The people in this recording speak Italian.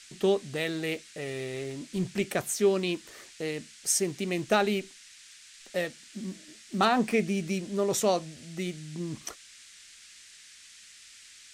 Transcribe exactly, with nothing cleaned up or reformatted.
delle eh, implicazioni eh, sentimentali, eh, ma anche di, di non lo so, di